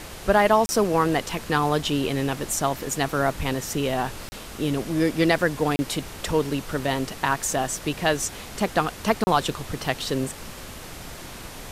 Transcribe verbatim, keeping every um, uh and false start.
But I'd also warn that technology in and of itself is never a panacea. You know, you're never going to totally prevent access because techno- technological protections